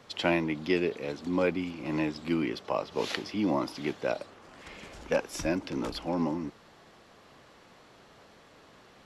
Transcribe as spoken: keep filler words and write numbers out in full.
He's trying to get it as muddy and as gooey as possible because he wants to get that that scent and those hormones.